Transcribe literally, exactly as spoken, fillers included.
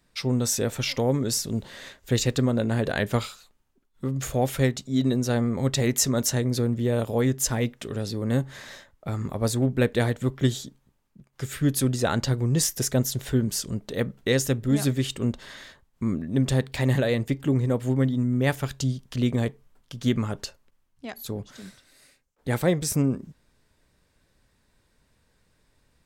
schon, dass er verstorben ist und vielleicht hätte man dann halt einfach im Vorfeld ihn in seinem Hotelzimmer zeigen sollen, wie er Reue zeigt oder so, ne? Ähm, aber so bleibt er halt wirklich gefühlt so dieser Antagonist des ganzen Films und er, er ist der Bösewicht ja. und m, nimmt halt keinerlei Entwicklung hin, obwohl man ihm mehrfach die Gelegenheit gegeben hat. Ja, so. Stimmt. Ja, war ein bisschen